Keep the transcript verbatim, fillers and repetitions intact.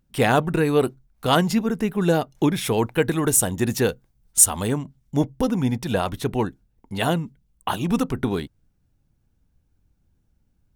Cab driver കാഞ്ചീപുരത്തേക്കുള്ള ഒരു ഷോർട്ട്കട്ടിലൂടെ സഞ്ചരിച്ച് സമയം മുപ്പത് മിനിറ്റ് ലാഭിച്ചപ്പോൾ ഞാൻ അത്ഭുതപ്പെട്ടുപോയി!